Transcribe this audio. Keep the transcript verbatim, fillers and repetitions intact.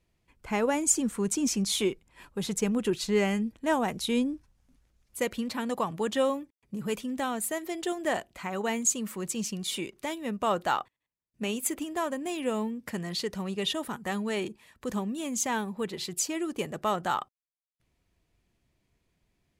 台湾幸福进行曲，我是节目主持人廖婉君。在平常的广播中，你会听到三分钟的台湾幸福进行曲单元报道，每一次听到的内容可能是同一个受访单位不同面向或者是切入点的报道。